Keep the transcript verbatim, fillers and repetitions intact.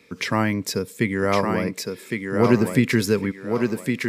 We're trying to figure out trying like to figure what out are the like features that we what are the features